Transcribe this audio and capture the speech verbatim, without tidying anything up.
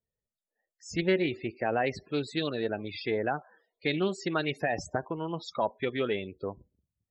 Si verifica la esplosione della miscela che non si manifesta con uno scoppio violento.